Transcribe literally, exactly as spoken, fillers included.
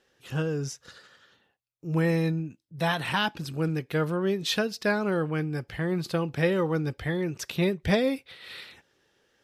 Because when that happens, when the government shuts down or when the parents don't pay or when the parents can't pay,